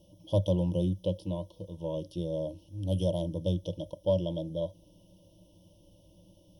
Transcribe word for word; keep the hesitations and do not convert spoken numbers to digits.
hatalomra juttatnak, vagy nagy arányba bejuttatnak a parlamentbe,